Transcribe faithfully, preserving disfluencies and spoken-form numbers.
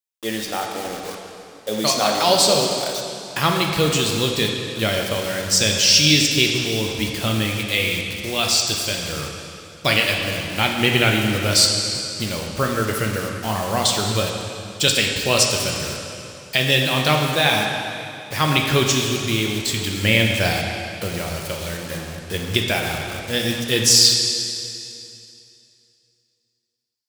it is not going to work. At least oh, not. Also, how many coaches looked at Yaya Feller and said she is capable of becoming a plus defender, like a, not maybe not even the best, you know, perimeter defender on our roster, but just a plus defender. And then on top of that, how many coaches would be able to demand that of Yaya Feller and then get that out of her? It, it's